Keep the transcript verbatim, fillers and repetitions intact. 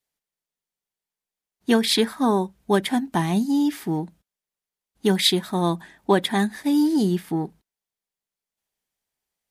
有时候我穿白衣服，有时候我穿黑衣服。